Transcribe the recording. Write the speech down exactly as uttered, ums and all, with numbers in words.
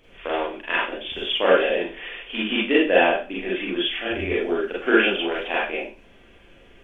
from Athens to Sparta. And he, he did that because he was trying to get where the Persians were attacking